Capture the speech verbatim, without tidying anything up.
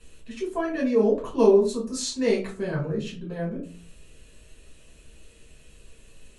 Did you find any old clothes of the snake family?" she demanded.